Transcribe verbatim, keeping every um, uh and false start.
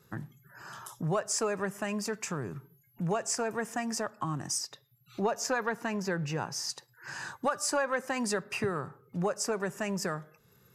Whatsoever things are true, whatsoever things are honest, whatsoever things are just, whatsoever things are pure, whatsoever things are